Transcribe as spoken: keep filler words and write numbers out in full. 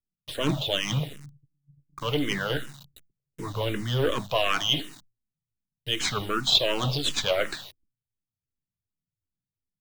front plane, go to mirror. We're going to mirror a body. Make sure merge solids is checked.